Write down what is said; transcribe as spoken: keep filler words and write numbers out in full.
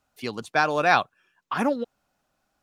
field. Let's battle it out. I don't want